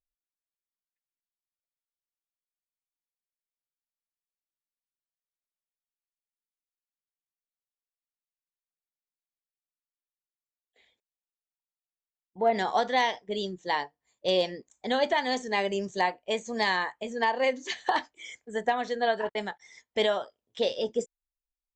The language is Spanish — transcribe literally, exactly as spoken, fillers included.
Bueno, otra green flag. Eh, no, esta no es una green flag, es una, es una red flag. Nos estamos yendo al otro tema. Pero que, eh, que